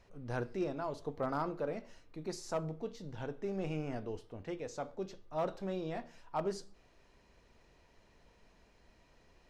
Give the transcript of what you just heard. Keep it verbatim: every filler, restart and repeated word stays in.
धरती है ना उसको प्रणाम करें, क्योंकि सब कुछ धरती में ही है दोस्तों, ठीक है, सब कुछ अर्थ में ही है। अब इस